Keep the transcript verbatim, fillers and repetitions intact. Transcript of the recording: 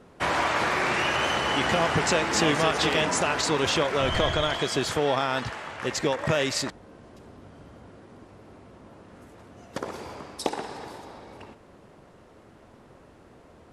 You can't protect too much against that sort of shot, though. Kokkinakis' forehand, it's got pace.